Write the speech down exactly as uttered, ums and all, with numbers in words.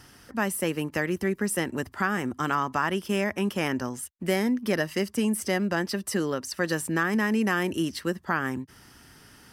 by saving thirty-three percent with Prime on all body care and candles. Then get a fifteen stem bunch of tulips for just nine ninety-nine each with Prime.